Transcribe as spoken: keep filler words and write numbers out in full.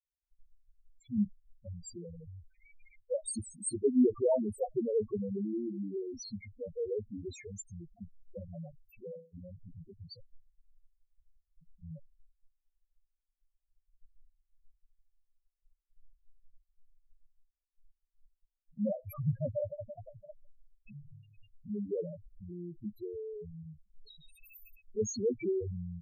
C'est pas du d'accord, mais fortement recommandé, et si tu fais un peu avec, les assurances, tu les coupes, pas vraiment, tu vas vraiment tout comme ça. Non. Donc voilà, écoute, c'est vrai que